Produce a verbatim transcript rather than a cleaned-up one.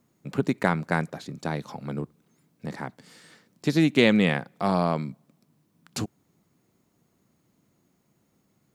พฤติกรรมการตัดสินใจของมนุษย์นะครับทฤษฎีเกมเนี่ย